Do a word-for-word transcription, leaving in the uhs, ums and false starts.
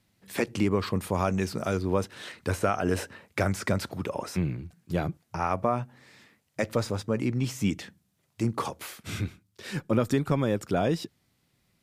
Fettleber schon vorhanden ist und all sowas. Das sah alles ganz, ganz gut aus. Mhm. Ja. Aber etwas, was man eben nicht sieht, den Kopf. Und auf den kommen wir jetzt gleich.